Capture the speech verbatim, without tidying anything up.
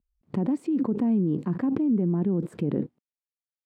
正しい答えに赤ペンで丸をつける。